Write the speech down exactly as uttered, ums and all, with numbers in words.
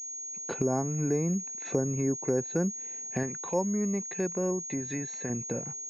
Klang Lane, Fernhill Crescent, and Communicable Disease Centre.